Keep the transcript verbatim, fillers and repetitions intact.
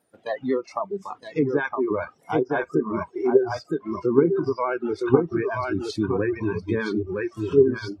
that you're troubled by. That exactly you're right. By. Exactly right. I, I, I, the wrinkles of idleness, the wrinkles of idleness, the wrinkles of idleness, again,